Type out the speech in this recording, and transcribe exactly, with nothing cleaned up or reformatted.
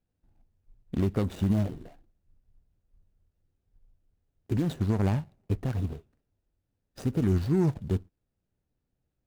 Les coccinelles. Eh bien, ce jour-là est arrivé. C'était le jour de